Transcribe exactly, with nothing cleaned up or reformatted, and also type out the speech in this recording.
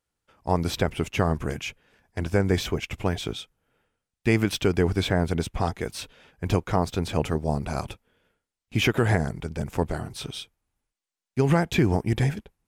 on the steps of Charmbridge, and then they switched places. David stood there with his hands in his pockets until Constance held her wand out. He shook her hand and then forbearances. "You'll write too, won't you, David?"